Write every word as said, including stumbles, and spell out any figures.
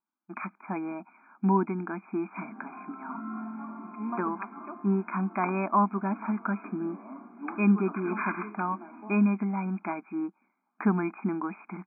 각처에 모든 것이 살 것이며 또 이 강가에 어부가 설 것이니 엔게디에서부터 에네글라임까지 금을 치는 곳이 될